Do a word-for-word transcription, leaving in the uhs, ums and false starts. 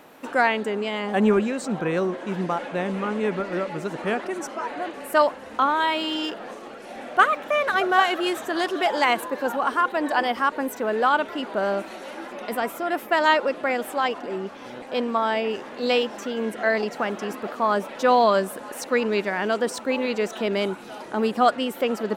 Grinding, yeah. And you were using Braille even back then, weren't you? But was it the Perkins back then? So I... Back then I might have used a little bit less, because what happened, and it happens to a lot of people, is I sort of fell out with Braille slightly in my late teens, early twenties, because JAWS screen reader and other screen readers came in, and we thought these things were the